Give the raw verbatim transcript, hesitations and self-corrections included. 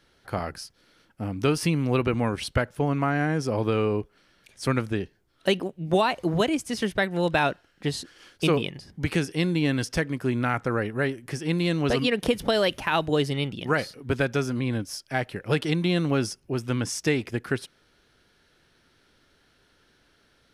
cogs. Um, those seem a little bit more respectful in my eyes, although sort of the... Like, why? What is disrespectful about just so, Indians? Because Indian is technically not the right, right? Because Indian was... But, a, you know, kids play like cowboys and Indians. Right, but that doesn't mean it's accurate. Like, Indian was, was the mistake that Chris...